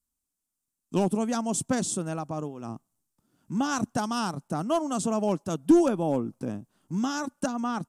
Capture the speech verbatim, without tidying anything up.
Lo troviamo spesso nella parola. Marta, Marta, non una sola volta, due volte. Marta, Marta.